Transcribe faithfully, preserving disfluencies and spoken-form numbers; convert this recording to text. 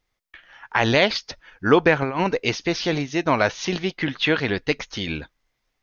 À l'est, l'Oberland est spécialisé dans la sylviculture et le textile.